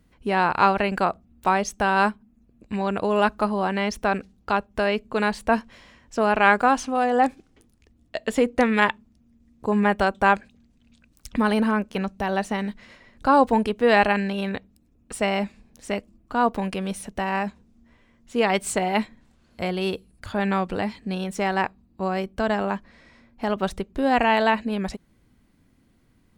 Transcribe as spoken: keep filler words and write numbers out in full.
ja aurinko paistaa mun ullakkohuoneiston kattoikkunasta suoraan kasvoille. Sitten mä, kun mä, tota, mä olin hankkinut tällaisen kaupunkipyörän, niin se, se kaupunki, missä tää sijaitsee, eli Grenoble, niin siellä voi todella helposti pyöräillä, niin mä sit